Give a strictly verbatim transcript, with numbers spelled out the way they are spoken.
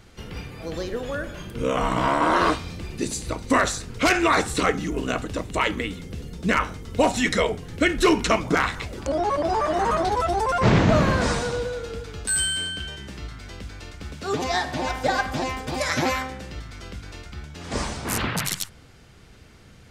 Will later work? Ah, this is the first and last time you will ever defy me. Now, off you go, and don't come back!